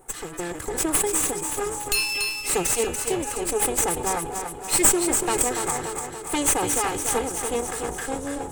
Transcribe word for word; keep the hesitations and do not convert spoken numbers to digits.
好的，同学分享吧。首先，这位同学分享到：师兄们大家好，分享下前两天考科呢，